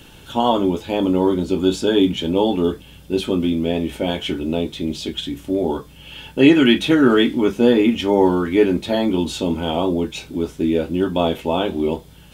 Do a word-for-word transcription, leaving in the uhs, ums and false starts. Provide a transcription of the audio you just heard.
common with Hammond organs of this age and older, this one being manufactured in nineteen sixty-four. They either deteriorate with age or get entangled somehow, which with the uh, nearby flywheel